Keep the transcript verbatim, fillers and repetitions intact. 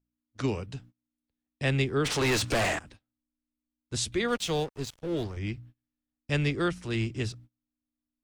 good and the earthly is bad. The spiritual is holy and the earthly is